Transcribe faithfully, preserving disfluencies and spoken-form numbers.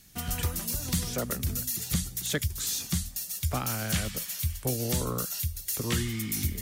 Seven, six, five, four, three,